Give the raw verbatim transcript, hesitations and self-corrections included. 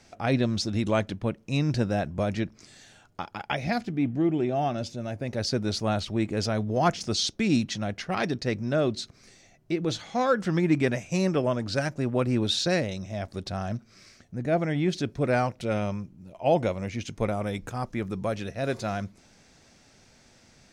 items that he'd like to put into that budget. I have to be brutally honest, and I think I said this last week, as I watched the speech and I tried to take notes, it was hard for me to get a handle on exactly what he was saying half the time. And the governor used to put out, um, all governors used to put out a copy of the budget ahead of time.